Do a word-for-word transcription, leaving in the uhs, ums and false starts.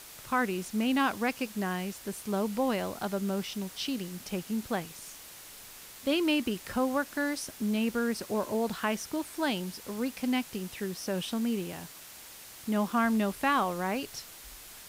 parties may not recognize the slow boil of emotional cheating taking place. They may be coworkers, neighbors, or old high school flames reconnecting through social media. No harm, no foul, right?